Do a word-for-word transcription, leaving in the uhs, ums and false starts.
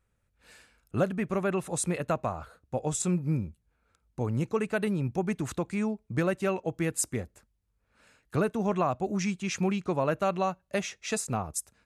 Let by provedl v osmi etapách, po osm dní. Po několikadenním pobytu v Tokiu by letěl opět zpět. K letu hodlá použít Šmolíkova letadla Š šestnáct,